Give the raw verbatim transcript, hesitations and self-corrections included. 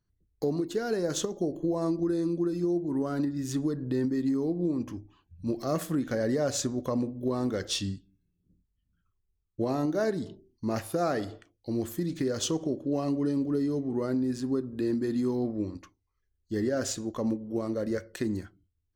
Omukyala eyasooka okuwangula engule y'obulwanirizi bw'eddembe ly'obuntu mu Afrika yali asibuka mu ggwanga ki? Wangari Maathai, Omufirika eyasooka okuwangula engule y'obulwanirizi bw'eddembe ly'obuntu, yali asibuka mu ggwanga lya Kenya.